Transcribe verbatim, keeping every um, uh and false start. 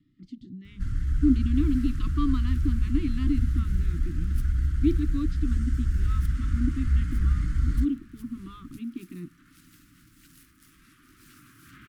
படிச்சுட்டு இருந்தேன் அப்படின்னோடனே உனக்கு எங்கள் அப்பா அம்மாலாம் இருக்காங்கன்னா எல்லாரும் இருக்காங்க அப்படின்னு. வீட்டில் கோச்சிட்டு வந்துட்டீங்களா, நான் கொண்டு போய் விடட்டுமா, ஊருக்கு போகணுமா அப்படின்னு கேட்குறாரு.